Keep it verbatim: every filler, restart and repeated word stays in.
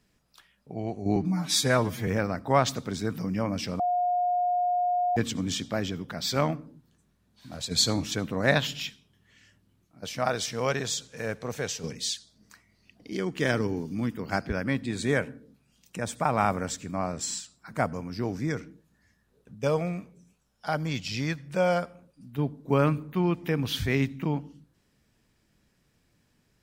O, o Marcelo Ferreira da Costa, presidente da União Nacional de Municipais de Educação, na seção Centro-Oeste, as senhoras e senhores eh, professores. E eu quero muito rapidamente dizer que as palavras que nós acabamos de ouvir dão a medida do quanto temos feito